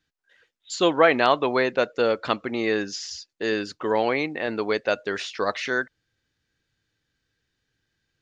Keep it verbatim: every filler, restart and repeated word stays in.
So right now, the way that the company is is growing and the way that they're structured